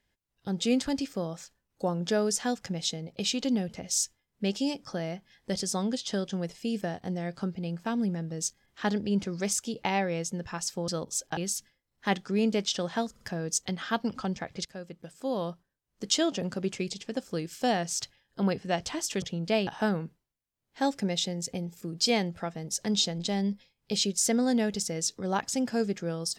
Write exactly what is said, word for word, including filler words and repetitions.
On June twenty-fourth, Guangzhou's Health Commission issued a notice making it clear that as long as children with fever and their accompanying family members hadn't been to risky areas in the past four days, had green digital health codes and hadn't contracted COVID before, the children could be treated for the flu first and wait for their test routine day at home. Health commissions in Fujian province and Shenzhen issued similar notices relaxing COVID rules